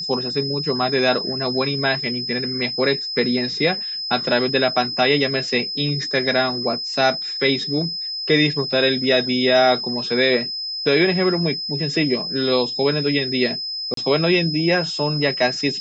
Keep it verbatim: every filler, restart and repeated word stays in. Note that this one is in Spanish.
esforzarse mucho más de dar una buena imagen y tener mejor experiencia a través de la pantalla, llámese Instagram, WhatsApp, Facebook, que disfrutar el día a día como se debe. Te doy un ejemplo muy, muy sencillo. Los jóvenes de hoy en día. Los jóvenes de hoy en día son ya casi